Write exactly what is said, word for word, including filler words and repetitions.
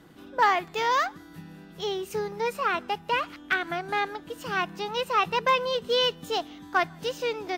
বলতো এই সুন্দর শাড়িটা আমার মা আমাকে শাড়ির সঙ্গে শাড়িটা বানিয়ে দিয়েছে, কত সুন্দর